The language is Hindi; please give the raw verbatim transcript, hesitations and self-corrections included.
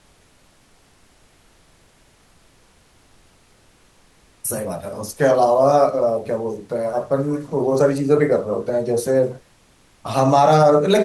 सही बात है। उसके अलावा अ, क्या बोलते हैं अपन, वो सारी चीजें भी कर रहे होते हैं, जैसे हमारा लाइक